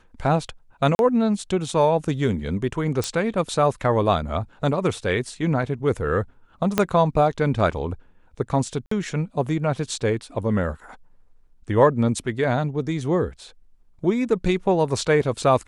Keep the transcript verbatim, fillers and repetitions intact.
passed an ordinance to dissolve the union between the state of South Carolina and other states united with her under the compact entitled The Constitution of the United States of America. The ordinance began with these words: "We, the people of the state of South